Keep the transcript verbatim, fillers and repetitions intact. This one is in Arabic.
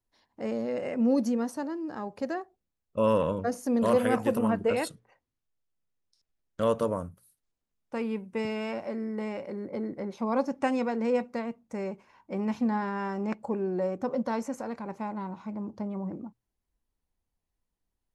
آه، مودي مثلا او كده، اه اه بس من اه غير ما الحاجات دي اخد طبعا بتحصل. مهدئات. اه طبعا. طيب آه، ال- ال- ال- الحوارات التانية بقى اللي هي بتاعت آه، ان احنا ناكل. طب انت عايز اسألك على فعلا على حاجة تانية مهمة.